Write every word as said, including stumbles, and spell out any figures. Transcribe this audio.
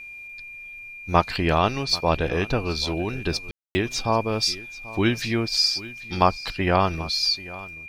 Macrianus war der ältere Sohn des Befehlshabers Fulvius Macrianus.